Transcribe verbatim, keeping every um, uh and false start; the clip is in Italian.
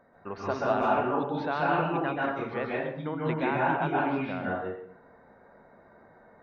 Lo salvarlo o usarlo in altri progetti non legati all'originale.